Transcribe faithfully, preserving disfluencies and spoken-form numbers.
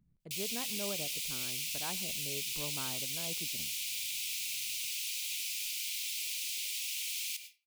I did not know it at the time, but I had made bromide of nitrogen.